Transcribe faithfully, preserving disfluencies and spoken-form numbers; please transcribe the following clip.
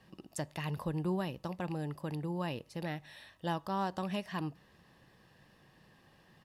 จัดการคนด้วยต้องประเมินคนด้วยใช่ไหมแล้วก็ต้องให้คำ